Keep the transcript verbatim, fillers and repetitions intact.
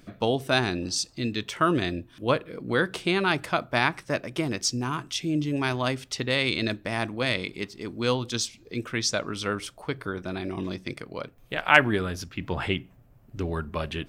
both ends and determine what, where can I cut back that, again, it's not changing my life today in a bad way. It, it will just increase that reserves quicker than I normally think it would. Yeah, I realize that people hate the word budget.